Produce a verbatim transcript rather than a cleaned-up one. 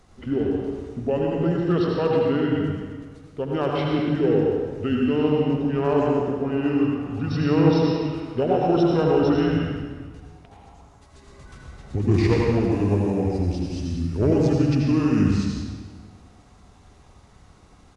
Aqui, ó. O Balinho não tem tempestade dele. Tá minha tia aqui, ó, deitando, meu cunhado, meu companheiro, vizinhança. Dá uma força pra nós aí. Vou deixar que o André vai dar uma força pra você. onze, vinte e três.